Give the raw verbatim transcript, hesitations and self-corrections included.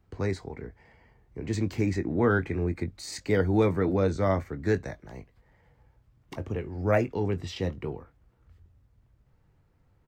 placeholder, you know, just in case it worked and we could scare whoever it was off for good that night. I put it right over the shed door.